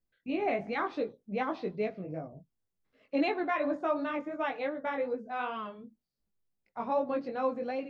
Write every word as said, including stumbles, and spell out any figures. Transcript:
Yes, y'all should y'all should definitely go. And everybody was so nice. It's like everybody was um a whole bunch of nosy ladies